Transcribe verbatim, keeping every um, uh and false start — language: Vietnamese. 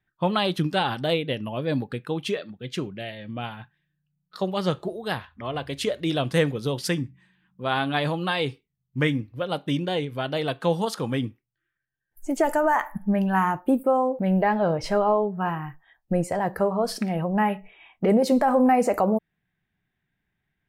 Hôm nay chúng ta ở đây để nói về một cái câu chuyện, một cái chủ đề mà không bao giờ cũ cả. Đó là cái chuyện đi làm thêm của du học sinh. Và ngày hôm nay mình vẫn là Tín đây, và đây là co-host của mình. Xin chào các bạn, mình là Pivo, mình đang ở châu Âu và mình sẽ là co-host ngày hôm nay. Đến với chúng ta hôm nay sẽ có một